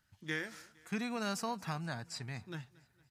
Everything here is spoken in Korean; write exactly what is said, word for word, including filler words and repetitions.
네. 그리고 나서 다음날 아침에 네.